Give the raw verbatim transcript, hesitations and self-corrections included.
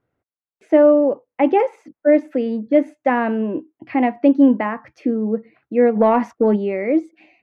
So, I guess firstly, just um, kind of thinking back to your law school years,